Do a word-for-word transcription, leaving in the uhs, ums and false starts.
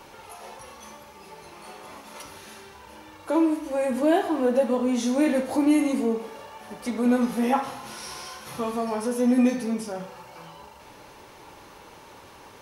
Comme vous pouvez voir, on a d'abord y joué le premier niveau. Le petit bonhomme vert. Enfin, moi, ça c'est Looney Tunes, ça.